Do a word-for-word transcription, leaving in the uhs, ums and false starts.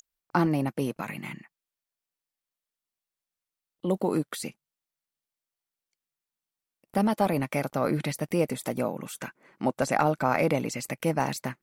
Anniina Piiparinen. Luku yksi. Tämä tarina kertoo yhdestä tietystä joulusta, mutta se alkaa edellisestä keväästä,